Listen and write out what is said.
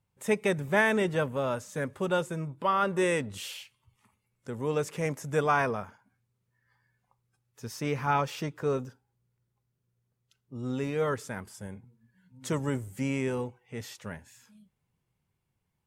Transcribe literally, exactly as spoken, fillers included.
take advantage of us and put us in bondage. The rulers came to Delilah to see how she could lure Samson to reveal his strength.